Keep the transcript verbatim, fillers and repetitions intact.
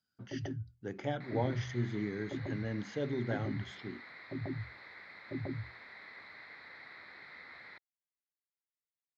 The cat washed his ears and then settled down to sleep.